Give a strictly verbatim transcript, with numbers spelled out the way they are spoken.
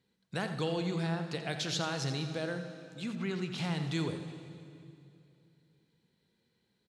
That goal you have to exercise and eat better, you really can do it.